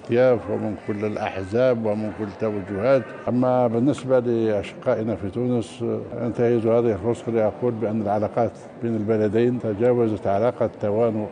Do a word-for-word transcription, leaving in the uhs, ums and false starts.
ومن كل الأحزاب ومن كل التوجهات. أما بالنسبة لأشقائنا في تونس، أنتهز هذه الفرصة لأقول بأن العلاقات بين البلدين تجاوزت علاقة توانؤ